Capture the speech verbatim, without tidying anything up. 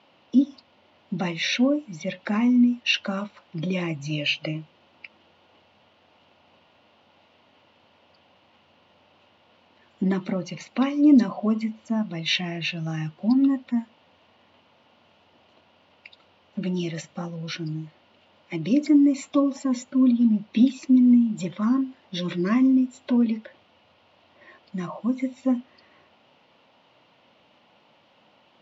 и большой зеркальный шкаф для одежды. Напротив спальни находится большая жилая комната. В ней расположены обеденный стол со стульями, письменный, диван, журнальный столик. Находится